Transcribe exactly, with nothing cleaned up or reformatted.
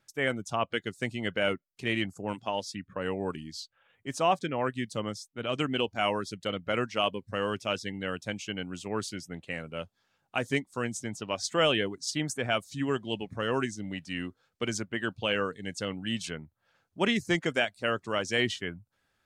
stay on the topic of thinking about Canadian foreign policy priorities. It's often argued, Thomas, that other middle powers have done a better job of prioritizing their attention and resources than Canada. I think, for instance, of Australia, which seems to have fewer global priorities than we do, but is a bigger player in its own region. What do you think of that characterization?